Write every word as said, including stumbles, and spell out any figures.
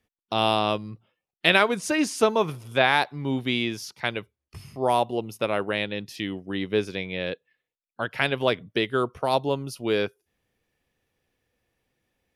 Um, and I would say some of that movie's kind of problems that I ran into revisiting it are kind of like bigger problems with